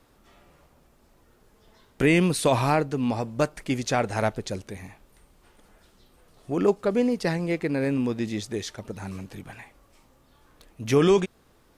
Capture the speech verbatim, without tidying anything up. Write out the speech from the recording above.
प्रेम, सौहार्द, मोहब्बत की विचारधारा पे चलते हैं, वो लोग कभी नहीं चाहेंगे कि नरेंद्र मोदी जी इस देश का प्रधानमंत्री बने। जो लोग